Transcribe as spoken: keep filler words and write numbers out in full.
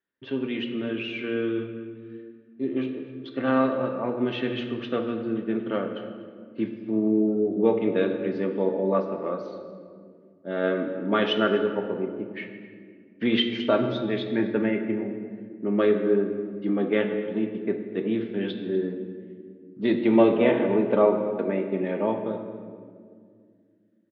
sobre isto, mas eh, eu- eu- se calhar há há algumas séries que eu gostava de, de entrar, tipo Walking Dead, por exemplo, ou, ou Last of Us, ahm, mais cenários apocalípticos, visto estarmos neste momento também aqui no, no meio de, de uma guerra política de tarifas, de, de, de uma guerra literal também aqui na Europa.